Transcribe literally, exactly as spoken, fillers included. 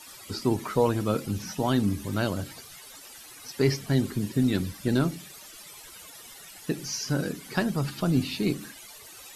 was still crawling about in slime when I left. Space-time continuum, you know? It's uh, kind of a funny shape.